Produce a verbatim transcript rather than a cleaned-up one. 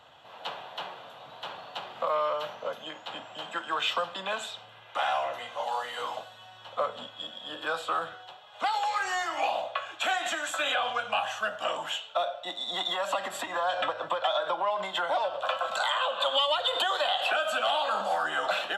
Uh, uh you, you, your shrimpiness? Bow to me, Mario. Uh, y y yes, sir. Now what do you want? Can't you see I'm with my shrimpos? Uh, y y yes, I can see that, but but uh, the world needs your help. Ow! Why'd you do that? That's an honor, Mario.